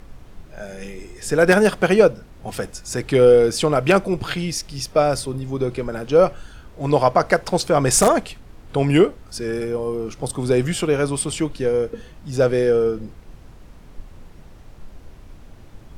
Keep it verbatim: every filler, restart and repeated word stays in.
Euh, c'est la dernière période, en fait. C'est que si on a bien compris ce qui se passe au niveau de Hockey Manager, on n'aura pas quatre transferts, mais cinq. Tant mieux. C'est, euh, je pense que vous avez vu sur les réseaux sociaux qu'ils euh, avaient... Euh,